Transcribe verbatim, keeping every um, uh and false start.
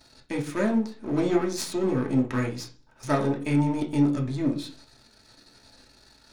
A friend wearies sooner in praise than an enemy in abuse.